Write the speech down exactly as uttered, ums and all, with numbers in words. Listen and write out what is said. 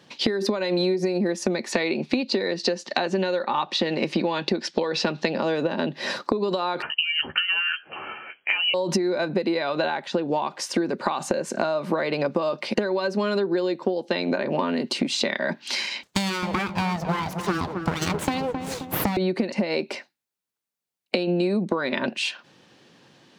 here's what I'm using, here's some exciting features, just as another option if you want to explore something other than Google Docs. I'll do a video that actually walks through the process of writing a book. There was one other really cool thing that I wanted to share. And that is what's called branching. So you can take a new branch